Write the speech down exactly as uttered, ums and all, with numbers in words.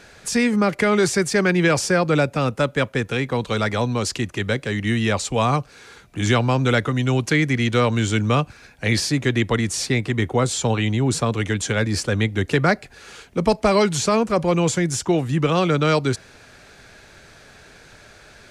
Marquant le septième anniversaire de l'attentat perpétré contre la Grande Mosquée de Québec a eu lieu hier soir. Plusieurs membres de la communauté, des leaders musulmans, ainsi que des politiciens québécois se sont réunis au Centre culturel islamique de Québec. Le porte-parole du centre a prononcé un discours vibrant en l'honneur de